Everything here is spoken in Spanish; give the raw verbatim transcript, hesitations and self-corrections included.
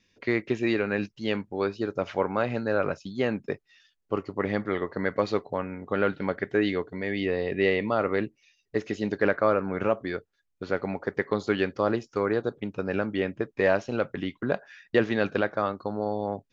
que, que se dieron el tiempo de cierta forma de generar la siguiente. Porque, por ejemplo, algo que me pasó con, con la última que te digo, que me vi de, de Marvel, es que siento que la acabaron muy rápido. O sea, como que te construyen toda la historia, te pintan el ambiente, te hacen la película y al final te la acaban como